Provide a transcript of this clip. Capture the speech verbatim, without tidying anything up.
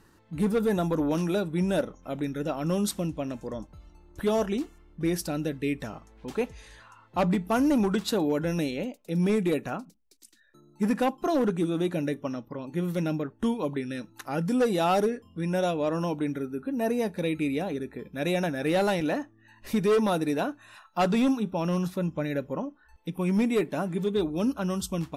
Give away number ஒன்ல winner அப்படின்றத announcement பண்ண போறோம் purely based on the data. Okay, அப்படி பண்ணி முடிச்ச உடனே இம்மீடியட்டா இதுக்கப்புறம் ஒரு கிவ் அவே கண்டக்ட் பண்ண போறோம், கிவ் அவே நம்பர் டூ அப்படின்னு. அதுல யாரு வின்னரா வரணும் அப்படின்றதுக்கு நிறைய கிரைட்டீரியா இருக்கு. நிறைய நிறையலாம் இல்லை, இதே மாதிரி தான் அதையும் இப்போ அனௌன்ஸ்மெண்ட் பண்ணிட போறோம். இப்போ இமீடியட்டா கிவ் அவே ஒன் அனௌன்ஸ்மெண்ட்